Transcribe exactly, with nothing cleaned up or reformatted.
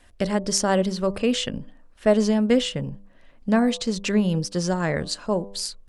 It had decided his vocation, fed his ambition, nourished his dreams, desires, hopes.